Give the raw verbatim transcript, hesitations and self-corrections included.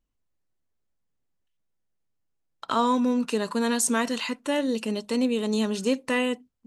اه، ممكن اكون انا سمعت الحتة اللي كان التاني بيغنيها، مش دي بتاعت